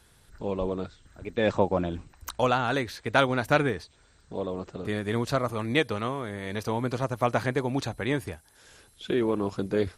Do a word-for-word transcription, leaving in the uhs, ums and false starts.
Hola, buenas. Aquí te dejo con él. Hola, Alex. ¿Qué tal? Buenas tardes. Hola, buenas tardes. Tiene, tiene mucha razón Nieto, ¿no? Eh, en estos momentos hace falta gente con mucha experiencia. Sí, bueno, gente